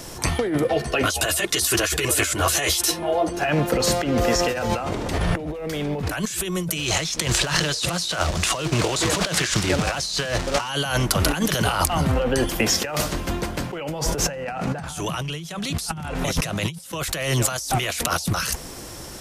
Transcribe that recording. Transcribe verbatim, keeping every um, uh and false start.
Was perfekt ist für das Spinnfischen auf Hecht. Dann schwimmen die Hechte in flacheres Wasser und folgen großen Futterfischen wie Brasse, Aaland und anderen Arten. So angle ich am liebsten. Ich kann mir nichts vorstellen, was mehr Spaß macht.